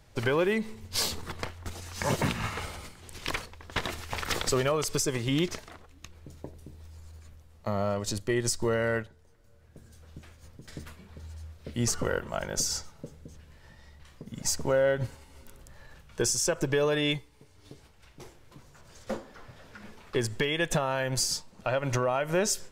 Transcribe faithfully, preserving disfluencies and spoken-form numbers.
Stability. So we know the specific heat, uh, which is beta squared E squared minus E squared. The susceptibility is beta times, I haven't derived this,